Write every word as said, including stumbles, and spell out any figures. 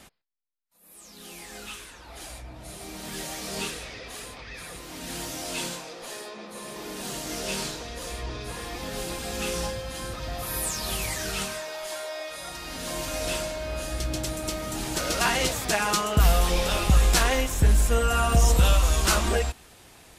Lights down low, nice and slow. I'ma